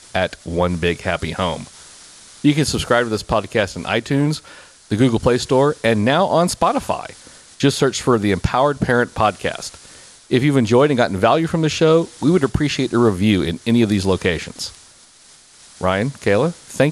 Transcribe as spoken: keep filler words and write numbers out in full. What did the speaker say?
at One Big Happy Home. You can subscribe to this podcast on iTunes, the Google Play Store, and now on Spotify. Just search for the Empowered Parent Podcast. If you've enjoyed and gotten value from the show, we would appreciate a review in any of these locations. Ryan, Kayla, thank you.